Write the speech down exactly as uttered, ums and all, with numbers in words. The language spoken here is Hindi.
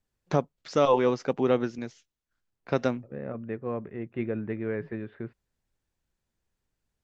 ठप सा हो गया उसका पूरा बिजनेस, खत्म। अरे अब देखो, अब एक ही गलती की वजह से जिसके